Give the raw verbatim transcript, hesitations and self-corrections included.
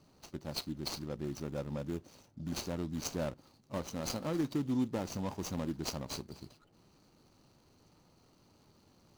به تصویر رسیده و به اجرا در اومده بیشتر و بیشتر آشنا هستن. آقای دکتر درود بر شما، خوش آمدید به سلام صبح بخیر.